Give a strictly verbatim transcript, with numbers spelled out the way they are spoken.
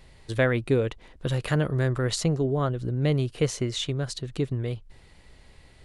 was very good, but I cannot remember a single one of the many kisses she must have given me.